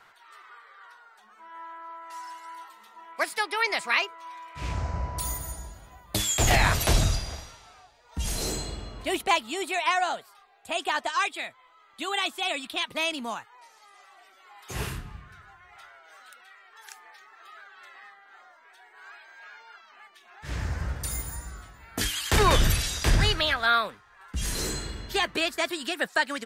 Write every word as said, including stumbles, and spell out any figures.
We're still doing this, right? Douchebag, use your arrows. Take out the archer. Do what I say or you can't play anymore. Leave me alone. Yeah, bitch, that's what you get for fucking with